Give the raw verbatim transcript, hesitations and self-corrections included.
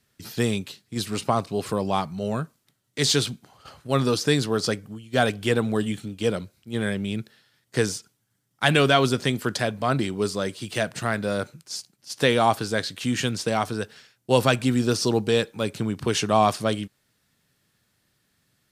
I think he's responsible for a lot more. It's just one of those things where it's like, you got to get him where you can get him. You know what I mean? Because I know that was the thing for Ted Bundy, was like, he kept trying to stay off his execution, stay off his, well, if I give you this little bit, like, can we push it off? If I give